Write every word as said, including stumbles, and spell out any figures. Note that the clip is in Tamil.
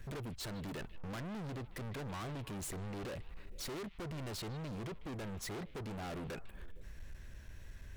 ரவிச்சந்திரன் மண்ணி இருக்கின்ற மாளிகை செந்நிற சேர்ப்பதின சென்னி இருப்புடன் சேர்ப்பதினாருடன்